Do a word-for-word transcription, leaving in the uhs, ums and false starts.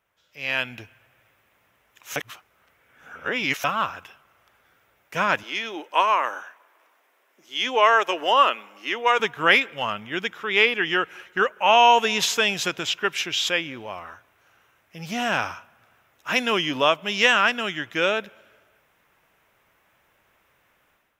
And where are you, God? God, you are. You are the one. You are the great one. You're the creator. You're, you're all these things that the scriptures say you are. And yeah, I know you love me. Yeah, I know you're good.